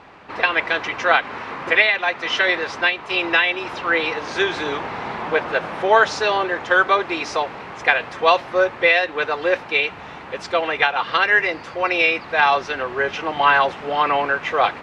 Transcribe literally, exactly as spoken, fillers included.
Town and Country Truck. Today I'd like to show you this nineteen ninety-three Isuzu with the four-cylinder turbo diesel. It's got a twelve foot bed with a lift gate. It's only got one hundred twenty-eight thousand original miles, one owner truck.